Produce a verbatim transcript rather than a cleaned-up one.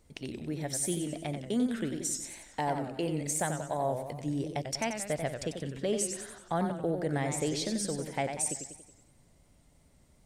We have seen an increase um, in some of the attacks that have taken place on organizations. So we've had